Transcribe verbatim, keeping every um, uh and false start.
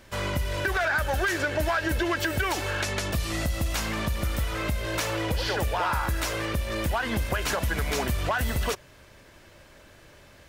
You gotta have a reason for why you do what you do. What's your why? Why do you wake up in the morning? Why do you put